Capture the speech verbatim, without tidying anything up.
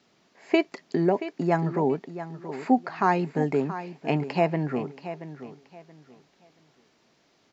Fifth Lok Yang Road, Fook Hai Building and Cavan Road.